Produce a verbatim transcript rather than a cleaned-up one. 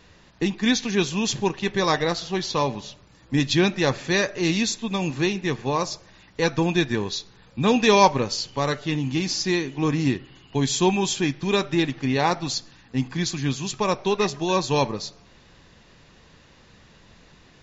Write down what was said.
Em Cristo Jesus, porque pela graça sois salvos, mediante a fé, e isto não vem de vós, é dom de Deus. Não de obras, para que ninguém se glorie, pois somos feitura dele, criados em Cristo Jesus para todas as boas obras,